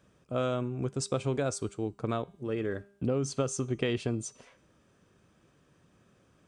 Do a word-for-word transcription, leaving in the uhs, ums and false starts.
um, with a special guest, which will come out later. No specifications.